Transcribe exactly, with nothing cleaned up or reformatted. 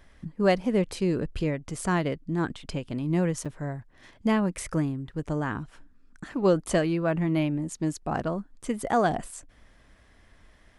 who had hitherto appeared decided not to take any notice of her, now exclaimed with a laugh, "I will tell you what her name is, Miss Bottle. 'Tis L S